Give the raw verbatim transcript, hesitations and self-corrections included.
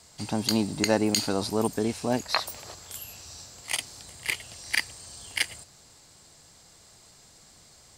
Sometimes you need to do that even for those little bitty flakes.